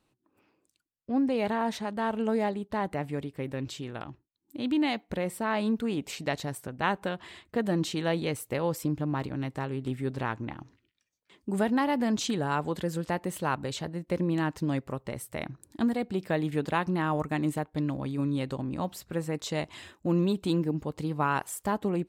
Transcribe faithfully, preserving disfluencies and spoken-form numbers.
Unde era așadar loialitatea Vioricăi Dăncilă? Ei bine, presa a intuit și de această dată că Dăncilă este o simplă marionetă a lui Liviu Dragnea. Guvernarea Dăncilă a avut rezultate slabe și a determinat noi proteste. În replică, Liviu Dragnea a organizat pe nouă iunie două mii optsprezece un meeting împotriva statului